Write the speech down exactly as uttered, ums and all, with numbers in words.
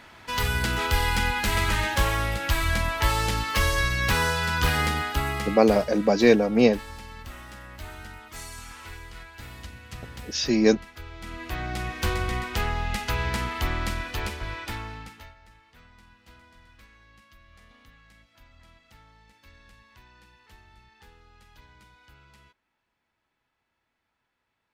Bala- el Valle de la Miel. Sí, en-